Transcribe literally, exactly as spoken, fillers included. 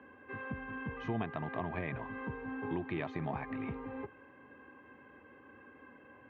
Suomentanut Anu Heino. Lukija Simo Häkli.